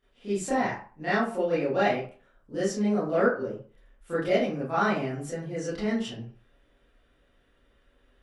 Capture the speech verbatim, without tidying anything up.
He sat, now fully awake, listening alertly, forgetting the viands in his attention.